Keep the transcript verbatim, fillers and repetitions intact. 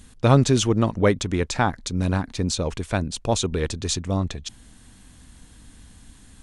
The hunters would not wait to be attacked and then act in self-defense, possibly at a disadvantage.